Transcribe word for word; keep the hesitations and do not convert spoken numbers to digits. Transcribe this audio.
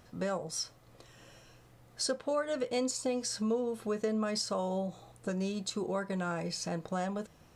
bills. Supportive instincts move within my soul, the need to organize and plan with